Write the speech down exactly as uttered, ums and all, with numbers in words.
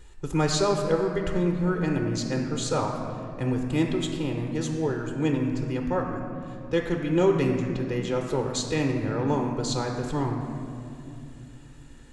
With myself ever between her enemies and herself, and with Kantos Kan and his warriors winning to the apartment, there could be no danger to Dejah Thoris standing there alone beside the throne.